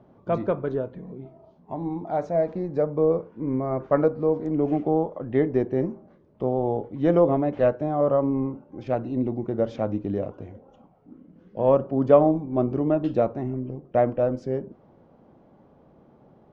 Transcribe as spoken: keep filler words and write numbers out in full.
कब कब बजाते हो ये? हम ऐसा है कि जब पंडित लोग इन लोगों को डेट देते हैं तो ये लोग हमें कहते हैं और हम शादी इन लोगों के घर शादी के लिए आते हैं और पूजाओं मंदिरों में भी जाते हैं हम लोग टाइम टाइम से।